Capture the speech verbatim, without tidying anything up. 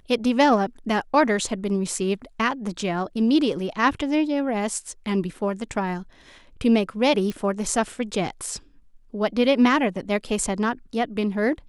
It developed that orders had been received at the jail immediately after the arrests and before the trial to make ready for the suffragettes. What did it matter that their case had not yet been heard?